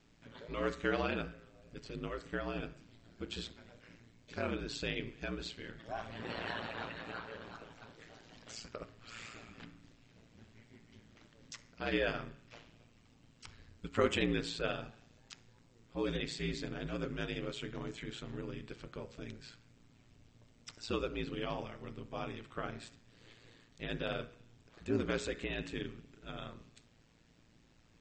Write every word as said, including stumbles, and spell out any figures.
North Carolina. It's in North Carolina, which is kind of in the same hemisphere. So, I uh, approaching this uh, holiday season. I know that many of us are going through some really difficult things. So that means we all are. We're the body of Christ. And uh, doing the best I can to um,